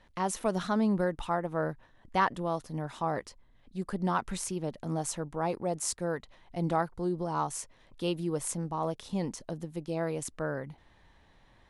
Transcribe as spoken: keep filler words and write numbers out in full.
As for the hummingbird part of her, that dwelt in her heart. You could not perceive it unless her bright red skirt and dark blue blouse gave you a symbolic hint of the vagarious bird.